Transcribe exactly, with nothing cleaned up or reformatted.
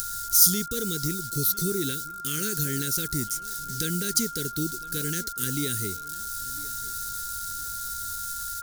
स्लीपरमधील घुसखोरीला आळा घालण्यासाठीच दंडाची तरतूद करण्यात आली आहे.